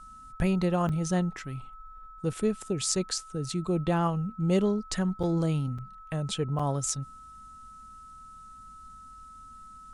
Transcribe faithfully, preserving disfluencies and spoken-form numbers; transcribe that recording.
painted on his entry. "The fifth or sixth as you go down Middle Temple Lane," answered Mollison.